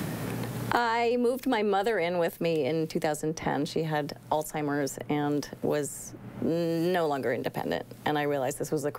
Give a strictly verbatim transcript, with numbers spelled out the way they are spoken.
I moved my mother in with me in two thousand ten. She had Alzheimer's and was no longer independent, and I realized this was the